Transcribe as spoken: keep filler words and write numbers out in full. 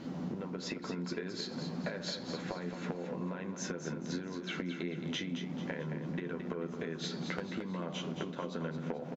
Number sequence is S five four nine seven zero three eight G and date of birth is twentieth March two thousand four.